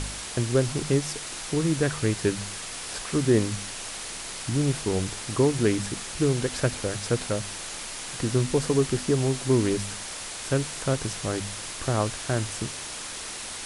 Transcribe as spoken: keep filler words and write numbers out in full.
And when he is fully decorated, screwed in, uniformed, gold-laced, plumed, et cetera, et cetera, it is impossible to feel more glorious, self-satisfied, proud, handsome.